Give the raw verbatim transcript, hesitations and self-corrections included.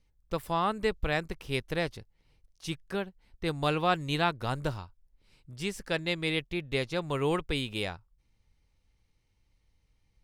तफान दे परैंत्त खेतरै च चिक्कड़ ते मलबा निरा गंद हा, जिस कन्नै मेरे ढिड्डै च मरोड़ पेई गेआ।